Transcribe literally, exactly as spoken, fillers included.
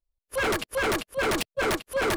Fuck! Fuck! Fuck! Fuck! Fuck!